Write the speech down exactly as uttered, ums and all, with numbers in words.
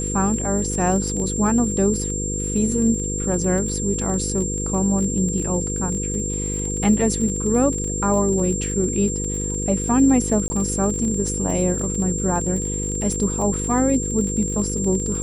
found ourselves was one of those pheasant preserves which are so common in the old country, and as we groped our way through it, I found myself consulting the slayer of my brother as to how far it would be possible to